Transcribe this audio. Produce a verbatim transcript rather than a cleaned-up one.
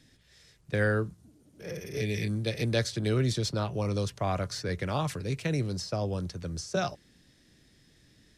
They're in, in, indexed annuity is just not one of those products they can offer. They can't even sell one to themselves.